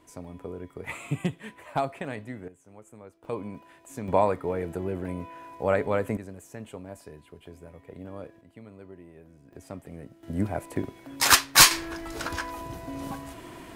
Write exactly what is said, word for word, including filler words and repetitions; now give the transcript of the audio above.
someone politically. How can I do this? And what's the most potent, symbolic way of delivering what I, what I think is an essential message, which is that, okay, you know what, human liberty is, is something that you have too.